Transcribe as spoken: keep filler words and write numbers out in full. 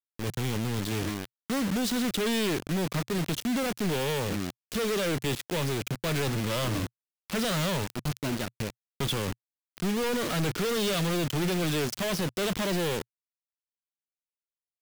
뭐 당연히 없는 건지. 음. 뭐 사실 저희 뭐 가끔 이렇게 침대 같은 거 음. 트럭에다 이렇게 싣고 와서 족발이라든가 음. 하잖아요. 박스단지 앞에. 그렇죠. 그거는 아니 그거는 이제 아무래도 독일된 걸 이제 사와서 때가 팔아서